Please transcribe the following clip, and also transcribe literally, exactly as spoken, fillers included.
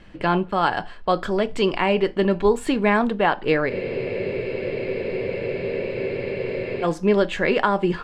gunfire while collecting aid at the Nabulsi roundabout area. Military R V